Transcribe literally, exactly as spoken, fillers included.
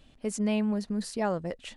His name was Musyalovich.